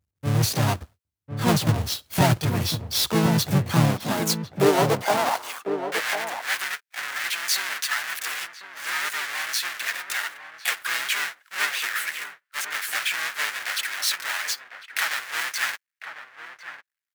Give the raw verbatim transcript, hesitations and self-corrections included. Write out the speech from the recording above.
We stop hospitals, factories, schools, and power plants. We will depend on you. We will depend on you. Emergency or time of day, we're the ones who get it done. At Grainger, we're here for you with professional grade industrial supplies. Cover real-time